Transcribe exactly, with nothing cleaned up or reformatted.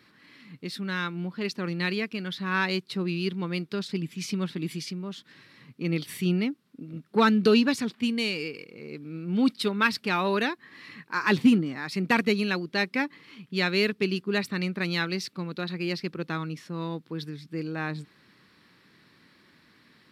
Es una mujer extraordinaria que nos ha hecho vivir momentos felicísimos, felicísimos en el cine. Cuando ibas al cine, eh, mucho más que ahora, a, al cine, a sentarte allí en la butaca y a ver películas tan entrañables como todas aquellas que protagonizó pues desde las